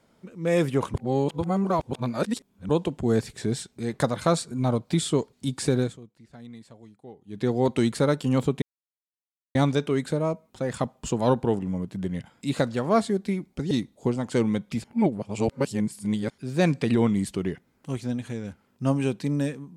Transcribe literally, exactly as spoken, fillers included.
Με έδιωχνε. Πρώτο που έθιξες, ε, καταρχάς να ρωτήσω, ήξερες ότι θα είναι εισαγωγικό? Γιατί εγώ το ήξερα και νιώθω ότι αν δεν το ήξερα θα είχα σοβαρό πρόβλημα με την ταινία. Είχα διαβάσει ότι, παιδιά, χωρίς να ξέρουμε τι θα γίνει στην υγεία, δεν τελειώνει η ιστορία. Όχι, δεν είχα ιδέα. Νόμιζα ότι είναι